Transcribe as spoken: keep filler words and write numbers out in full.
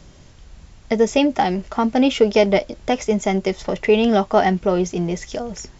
at the same time companies should get the tax incentives for training local employees in these skills